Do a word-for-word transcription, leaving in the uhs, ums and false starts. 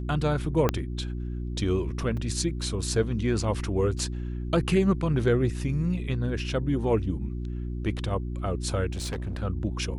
and I forgot it, till twenty-six or seven years afterwards I came upon the very thing in a shabby volume, picked up outside a second-hand bookshop.